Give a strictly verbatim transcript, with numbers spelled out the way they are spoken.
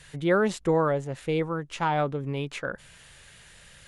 Dearest Dora is a favorite child of nature.